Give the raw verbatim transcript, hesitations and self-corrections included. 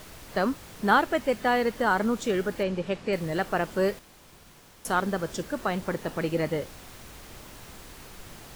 மொத்தம் நாற்பத்தெட்டாயிரத்து அறுநூற்று எழுபத்தைந்து ஹெக்டேர் நிலப்பரப்பு சார்ந்தவற்றுக்கு பயன்படுத்தப்படுகிறது.